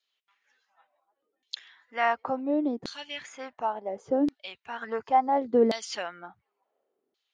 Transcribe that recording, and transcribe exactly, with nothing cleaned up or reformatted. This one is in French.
La commune est traversée par la Somme et par le canal de la Somme.